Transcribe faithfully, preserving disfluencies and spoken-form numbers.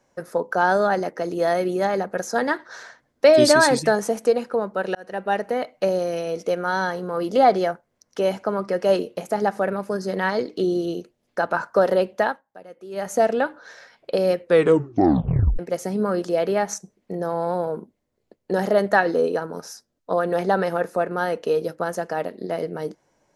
enfocado a la calidad de vida de la persona, Sí, pero sí, sí, sí. entonces tienes como por la otra parte eh, el tema inmobiliario, que es como que, ok, esta es la forma funcional y capaz correcta para ti de hacerlo, eh, pero empresas inmobiliarias no, no es rentable, digamos, o no es la mejor forma de que ellos puedan sacar la- el mayor